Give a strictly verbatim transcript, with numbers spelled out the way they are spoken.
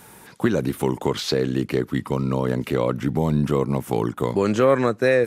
quella di Folco Orselli, che è qui con noi anche oggi. Buongiorno Folco. Buongiorno a te.